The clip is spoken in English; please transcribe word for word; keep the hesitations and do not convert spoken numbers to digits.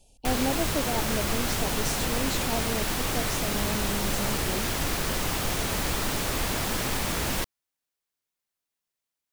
I've never forgotten the burst that this strange traveler picked up somewhere in the museum.